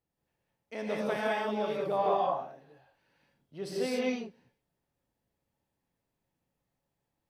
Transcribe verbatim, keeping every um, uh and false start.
in the family of God. You see,